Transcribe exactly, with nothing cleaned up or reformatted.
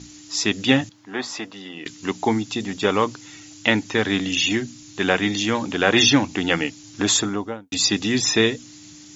C'est bien le C D I, le comité de dialogue interreligieux de la religion de la région de Niamey. Le slogan du C D I, c'est